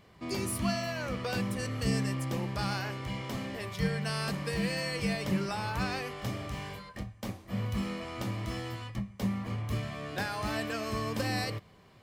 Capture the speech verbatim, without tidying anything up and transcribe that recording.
You swear, but ten minutes go by, and you're not there, yeah, you lie. Now I know that